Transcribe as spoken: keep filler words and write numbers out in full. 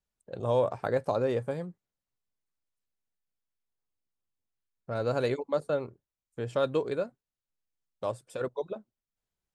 اللي هو حاجات عادية، فاهم؟ فده هلاقيهم مثلا في شارع الدقي ده، خلاص بسعر الجملة.